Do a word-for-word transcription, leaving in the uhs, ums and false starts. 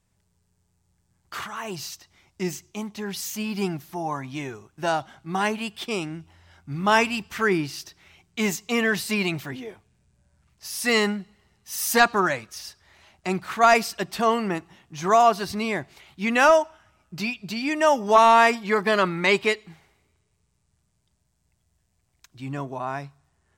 Christ is interceding for you. The mighty King, mighty priest is interceding for you. Sin separates, and Christ's atonement draws us near. You know, do, do you know why you're going to make it? Do you know why?